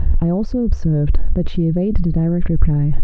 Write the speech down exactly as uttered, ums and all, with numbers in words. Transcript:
I also observed that she evaded a direct reply,